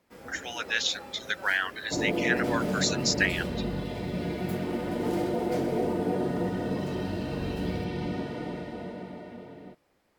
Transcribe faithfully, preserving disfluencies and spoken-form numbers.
virtual addition to the ground is the Canada Workers stand.